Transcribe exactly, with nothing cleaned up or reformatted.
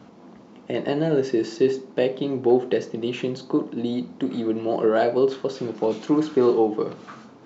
an analysis says packing both destinations could lead to even more arrivals for Singapore through spillover